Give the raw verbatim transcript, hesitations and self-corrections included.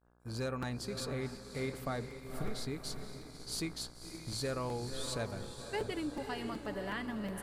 zero nine six eight, eight five three six, six zero seven. Pwede rin po kayo magpadala ng mensahe